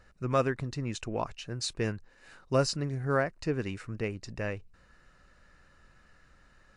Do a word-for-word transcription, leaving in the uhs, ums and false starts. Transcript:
The mother continues to watch and spin, lessening her activity from day to day.